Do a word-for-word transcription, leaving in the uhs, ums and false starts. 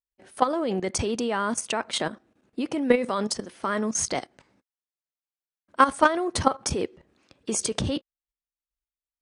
Following the T D R structure, you can move on to the final step. Our final top tip is to keep